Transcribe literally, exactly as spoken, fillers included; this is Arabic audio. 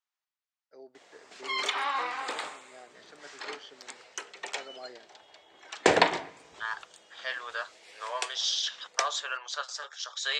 وبت... يعني عشان ما تزهقش من حاجة معينة. حلو ده ان هو مش حاصر المسلسل في شخصية